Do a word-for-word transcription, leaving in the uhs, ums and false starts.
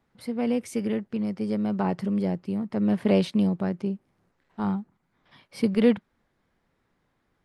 सबसे पहले एक सिगरेट पीने थी, जब मैं बाथरूम जाती हूँ तब मैं फ्रेश नहीं हो पाती। हाँ। सिगरेट।